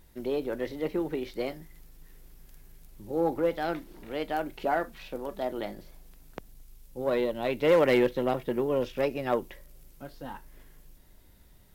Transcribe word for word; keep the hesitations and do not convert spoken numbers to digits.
Indeed, oh, there's a few fish then. Oh, great out, great out carps about that length. Oh, I, I tell you what I used to love to do was striking out. What's that?